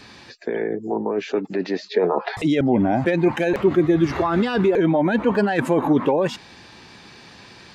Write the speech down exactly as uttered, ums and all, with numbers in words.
este mult mai ușor de gestionat. E bună, pentru că tu când te duci cu amiabil, în momentul când ai făcut-o,